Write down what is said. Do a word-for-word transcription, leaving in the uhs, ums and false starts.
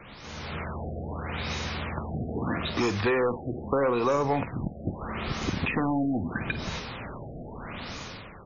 Good there, fairly level. Turn.